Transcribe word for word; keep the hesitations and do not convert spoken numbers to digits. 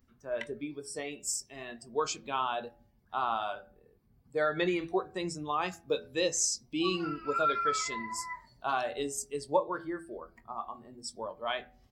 to, to be with saints and to worship God. Uh, there are many important things in life, but this, being with other Christians, uh, is, is what we're here for uh, in this world, right?